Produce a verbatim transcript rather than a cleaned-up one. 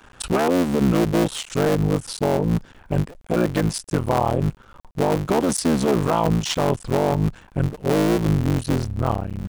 swell the noble strain with song, and elegance divine, while goddesses around shall throng, and all the muses nine.